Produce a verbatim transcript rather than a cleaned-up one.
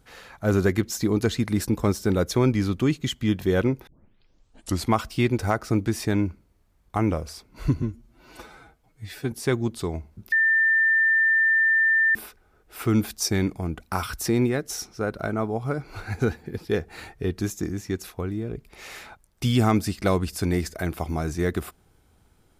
Also da gibt es die unterschiedlichsten Konstellationen, die so durchgespielt werden. Das macht jeden Tag so ein bisschen anders. Ich finde es sehr gut so. fünfzehn und achtzehn jetzt seit einer Woche. Der Älteste ist jetzt volljährig. Die haben sich, glaube ich, zunächst einfach mal sehr gefreut.